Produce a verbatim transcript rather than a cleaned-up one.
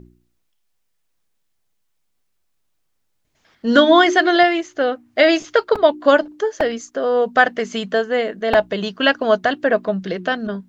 No, esa no la he visto. He visto como cortos, he visto partecitas de, de la película como tal, pero completa no.